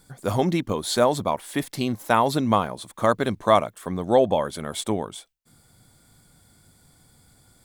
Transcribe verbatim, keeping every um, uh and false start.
The Home Depot sells about fifteen thousand miles of carpet and product from the roll bars in our stores.